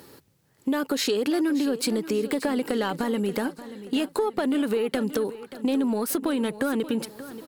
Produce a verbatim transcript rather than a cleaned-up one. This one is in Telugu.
నాకు షేర్ల నుండి వచ్చిన దీర్ఘకాలిక లాభాల మీద ఎక్కువ పన్నులు వేయటంతో నేను మోసపోయినట్టు అనిపించింది.